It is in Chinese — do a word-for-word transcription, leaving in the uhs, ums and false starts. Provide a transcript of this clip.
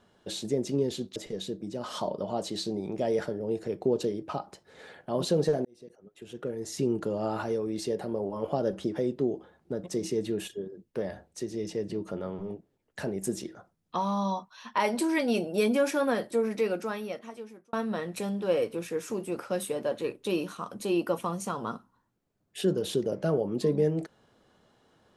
实践经验是而且是比较好的话，其实你应该也很容易可以过这一 part。然后剩下的那些可能就是个人性格啊，还有一些他们文化的匹配度，那这些就是对这这些就可能看你自己了。哦，哎，就是你研究生的，就是这个专业，它就是专门针对就是数据科学的这这一行这一个方向吗？是的，是的，但我们这边